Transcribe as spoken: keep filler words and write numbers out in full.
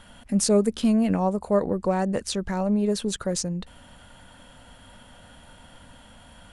And so the king and all the court were glad that Sir Palomides was christened.